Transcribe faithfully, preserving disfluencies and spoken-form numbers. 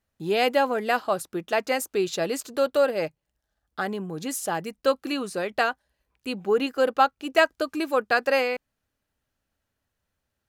येद्या व्हडल्या हॉस्पिटलाचे स्पेशलिस्ट दोतोर हे, आनी म्हजी सादी तकली उसळटा ती बरी करपाक कित्याक तकली फोडटात रे हे?